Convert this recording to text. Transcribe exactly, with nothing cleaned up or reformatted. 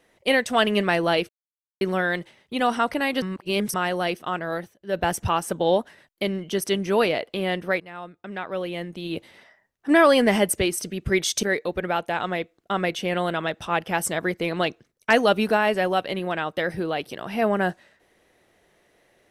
intertwining in my life. I learn, you know, how can I just make my life on earth the best possible and just enjoy it? And right now I'm, I'm not really in the I'm not really in the headspace to be preached to. Very open about that on my on my channel and on my podcast and everything. I'm like, I love you guys. I love anyone out there who like, you know, hey, I want to